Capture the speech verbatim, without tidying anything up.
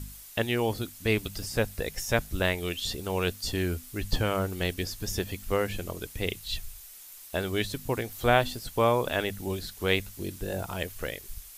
And you'll also be able to set the accept language in order to return maybe a specific version of the page. And we're supporting Flash as well, and it works great with the iframe.